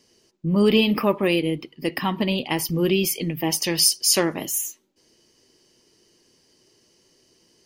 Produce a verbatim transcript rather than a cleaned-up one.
Moody incorporated the company as Moody's Investors Service.